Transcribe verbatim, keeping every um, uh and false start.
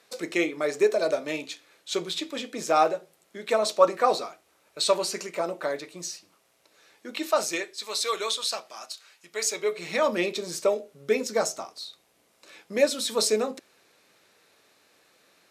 Expliquei mais detalhadamente sobre os tipos de pisada e o que elas podem causar. É só você clicar no card aqui em cima. E o que fazer se você olhou seus sapatos e percebeu que realmente eles estão bem desgastados. Mesmo se você não